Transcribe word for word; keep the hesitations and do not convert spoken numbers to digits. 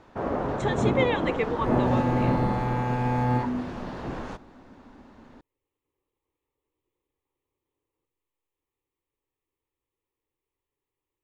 이천십일 년에 개봉했다고 하네요.